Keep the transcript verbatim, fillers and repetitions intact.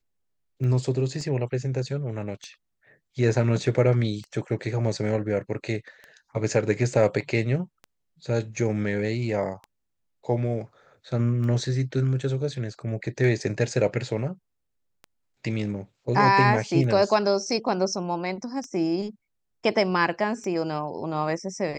Nosotros hicimos la presentación una noche y esa noche para mí yo creo que jamás se me va a olvidar porque a pesar de que estaba pequeño, o sea, yo me veía como, o sea, no sé si tú en muchas ocasiones como que te ves en tercera persona, ti mismo, o, o te Ah, sí, cu- imaginas. cuando sí, cuando son momentos así que te marcan, sí, uno, uno a veces se